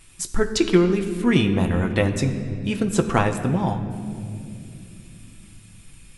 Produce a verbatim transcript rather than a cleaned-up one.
This particularly free manner of dancing even surprised them all.